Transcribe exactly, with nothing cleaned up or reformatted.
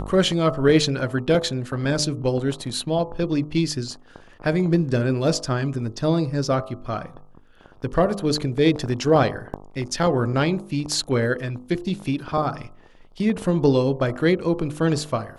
crushing operation of reduction from massive boulders to small pebbly pieces having been done in less time than the telling has occupied. The product was conveyed to the dryer, a tower nine feet square and fifty feet high, heated from below by great open furnace fires.